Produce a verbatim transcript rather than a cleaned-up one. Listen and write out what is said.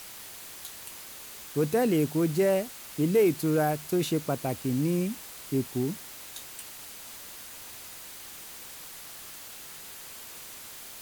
Hòtẹ́ẹ̀lì Èkó jẹ́ ilé ìtura tó ṣe pàtàkì ní Èkó.